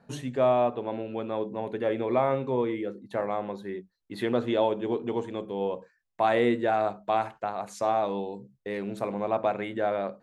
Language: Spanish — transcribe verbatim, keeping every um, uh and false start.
música, tomamos un buena, una botella de vino blanco y, y charlamos. Y, y siempre así, oh, yo, yo cocino todo. Paella, pasta, asado, eh, un salmón a la parrilla